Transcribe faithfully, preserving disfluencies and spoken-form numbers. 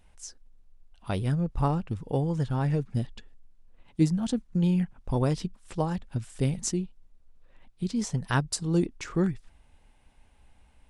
I am a part of all that I have met. It is not a mere poetic flight of fancy. It is an absolute truth.